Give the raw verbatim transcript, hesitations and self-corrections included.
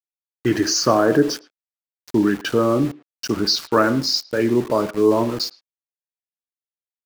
He decided to return to his friend's stable by the longest